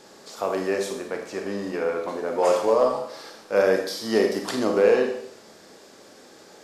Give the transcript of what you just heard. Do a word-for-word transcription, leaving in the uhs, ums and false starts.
travaillait sur des bactéries dans des laboratoires, qui a été prix Nobel.